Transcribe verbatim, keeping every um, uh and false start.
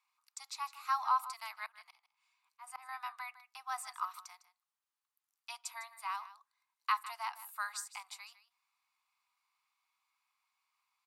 to check how often I wrote in it, as I remembered it wasn't often. It turns out, after that first entry,